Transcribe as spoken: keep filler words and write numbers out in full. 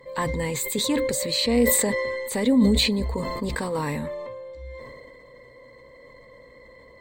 Одна из стихир посвящается царю-мученику Николаю.